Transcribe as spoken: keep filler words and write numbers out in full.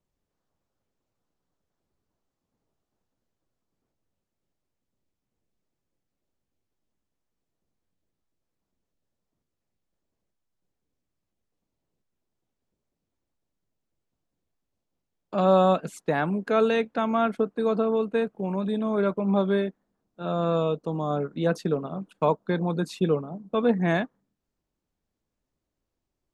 আহ stamp collect আমার সত্যি কথা বলতে কোনোদিনও এরকম ভাবে আহ তোমার ইয়া ছিল না, শখের মধ্যে ছিল না। তবে হ্যাঁ,